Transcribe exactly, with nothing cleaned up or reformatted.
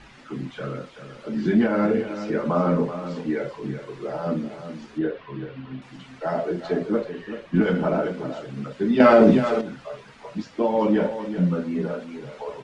cominciare a, a disegnare, sia a mano, sia con i programmi, sia con il digitale, eccetera. Bisogna imparare quali sono i materiali, fare un po' di storia in maniera